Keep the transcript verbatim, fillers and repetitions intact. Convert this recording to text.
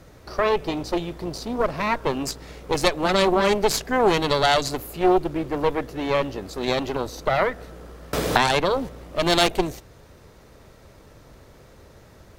cranking, so you can see what happens is that when I wind the screw in, it allows the fuel to be delivered to the engine. So the engine will start, idle, and then I can